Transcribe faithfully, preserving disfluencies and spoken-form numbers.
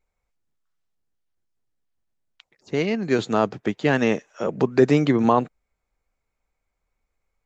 Şeye ne diyorsun abi peki? Hani e, bu dediğin gibi